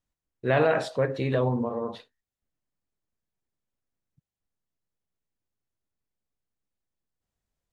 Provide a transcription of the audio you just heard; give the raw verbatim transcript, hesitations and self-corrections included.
لا لا، سكواد تقيل أول مرة دي.